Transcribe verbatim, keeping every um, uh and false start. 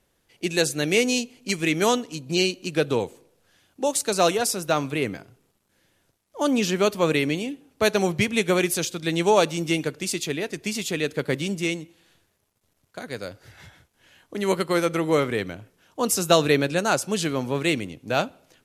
и для знамений, и времен, и дней, и годов. Бог сказал, я создам время. Он не живет во времени, поэтому в Библии говорится, что для него один день как тысяча лет, и тысяча лет как один день. Как это? У него какое-то другое время. Он создал время для нас, мы живем во времени, да?